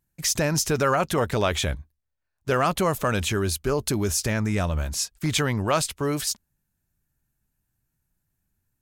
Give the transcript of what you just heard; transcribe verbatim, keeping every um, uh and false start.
extends to their outdoor collection. Their outdoor furniture is built to withstand the elements, featuring rust-proof